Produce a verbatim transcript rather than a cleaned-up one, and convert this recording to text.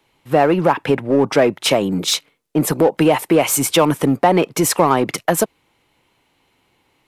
Very rapid wardrobe change into what B F B S's Jonathan Bennett described as a